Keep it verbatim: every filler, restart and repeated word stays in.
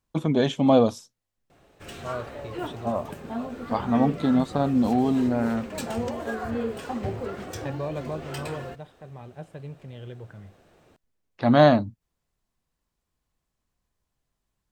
الدولفين بيعيش في المية بس. اه صحيح، مش الدولفين. اه. فاحنا ممكن مثلا نقول آه، احب اقول لك برضه ان هو لو دخل مع الاسد يمكن يغلبه كمان. كمان.